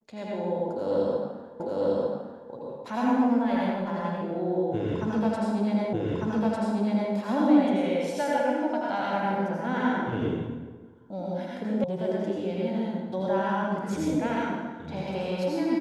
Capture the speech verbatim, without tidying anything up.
이렇게 뭐 그 그 바람 부거나 이런 건 아니고 음. 관계가 정리되는 음. 관계가 정리되는 다음에 이제 시작을 한 것 같다라는 거잖아. 음. 어 근데 내가 느끼기에는 너랑 그 친구랑 되게